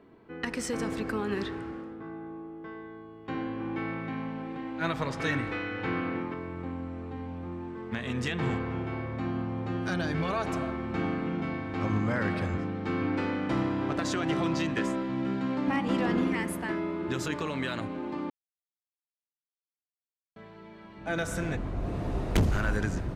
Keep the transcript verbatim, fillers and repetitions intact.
Ek is Suid-Afrikaner. أنا فلسطيني. أنا إنديان هو. أنا إماراتي. I'm American. 私は日本人です. من ایرانی هستم. Yo soy colombiano. أنا سني. أنا درزي.